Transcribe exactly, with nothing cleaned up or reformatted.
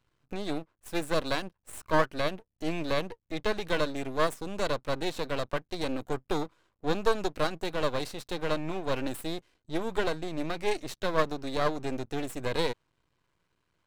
ನೀವು Switzerland, Scotland, England, ಇಟಲಿಗಳಲ್ಲಿರುವ ಸುಂದರ ಪ್ರದೇಶಗಳ ಪಟ್ಟಿಯನ್ನು ಕೊಟ್ಟು ಒಂದೊಂದು ಪ್ರಾಂತ್ಯಗಳ ವೈಶಿಷ್ಟ್ಯಗಳನ್ನೂ ವರ್ಣಿಸಿ ಇವುಗಳಲ್ಲಿ ನಿಮಗೇ ಇಷ್ಟವಾದುದು ಯಾವುದೆಂದು ತಿಳಿಸಿದರೆ